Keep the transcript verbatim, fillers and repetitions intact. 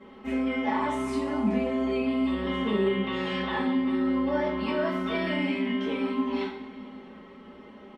Last to believe in. I know what you're thinking.